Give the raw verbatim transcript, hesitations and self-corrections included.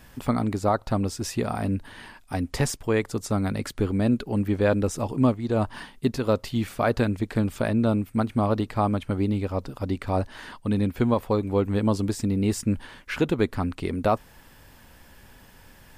Anfang an gesagt haben, das ist hier ein, ein Testprojekt, sozusagen ein Experiment und wir werden das auch immer wieder iterativ weiterentwickeln, verändern, manchmal radikal, manchmal weniger radikal und in den Fünferfolgen wollten wir immer so ein bisschen die nächsten Schritte bekannt geben. Da